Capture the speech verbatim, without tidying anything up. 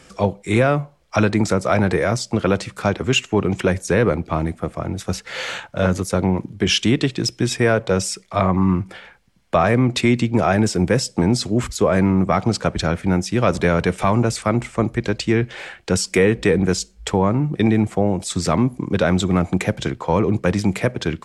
auch er allerdings als einer der ersten relativ kalt erwischt wurde und vielleicht selber in Panik verfallen ist, was äh, sozusagen bestätigt ist bisher, dass ähm, beim Tätigen eines Investments ruft so ein Wagniskapitalfinanzierer, also der, der Founders Fund von Peter Thiel, das Geld der Investoren in den Fonds zusammen mit einem sogenannten Capital Call. Und bei diesem Capital